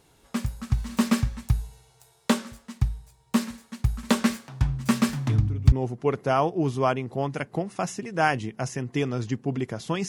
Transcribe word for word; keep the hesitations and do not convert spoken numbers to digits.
Dentro do novo portal, o usuário encontra com facilidade as centenas de publicações